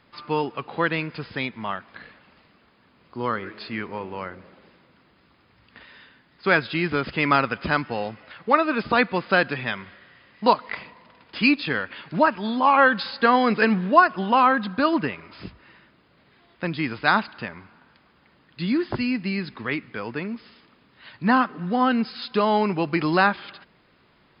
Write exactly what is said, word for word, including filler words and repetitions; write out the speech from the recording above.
Gospel according to Saint Mark. Glory to you, O Lord. So as Jesus came out of the temple, one of the disciples said to him, "Look, teacher, what large stones and what large buildings." Then Jesus asked him, "Do you see these great buildings? Not one stone will be left